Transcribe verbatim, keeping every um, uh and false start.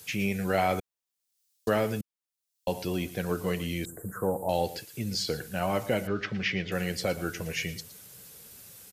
gene rather, rather than Alt delete, then we're going to use Control Alt insert. Now I've got virtual machines running inside virtual machines.